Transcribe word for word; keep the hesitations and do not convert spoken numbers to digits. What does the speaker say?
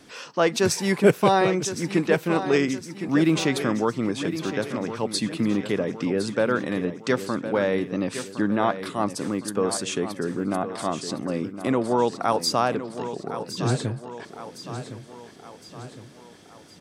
Like, just you can find, like just, you, you can, can definitely, find, you can reading Shakespeare and working with Shakespeare definitely helps you communicate ideas better and in a different way than if you're not constantly exposed to Shakespeare. You're not constantly in a world outside of the legal world. Okay.